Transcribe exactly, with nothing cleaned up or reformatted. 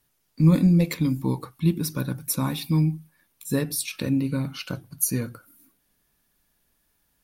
Nur in Mecklenburg blieb es bei der Bezeichnung „selbstständiger Stadtbezirk“.